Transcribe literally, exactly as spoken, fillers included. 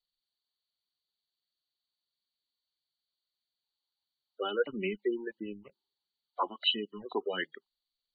ඔයාලට මේ පේන්න තියෙන්නේ අවක්ෂේපණයක වයිට්.